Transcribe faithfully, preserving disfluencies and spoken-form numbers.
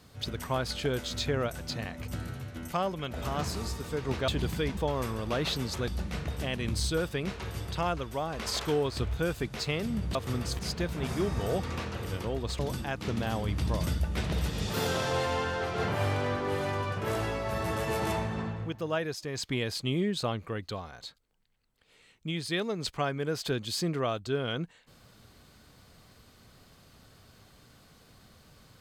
to the Christchurch terror attack. Parliament passes the federal government to defeat foreign relations led. And in surfing, Tyler Wright scores a perfect ten. Government's Stephanie Gilmore in an all at the Maui Pro. With the latest S B S News, I'm Greg Dyett. New Zealand's Prime Minister Jacinda Ardern